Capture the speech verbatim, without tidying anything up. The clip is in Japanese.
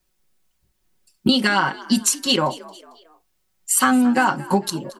にがいちキロ、さんがごキロ。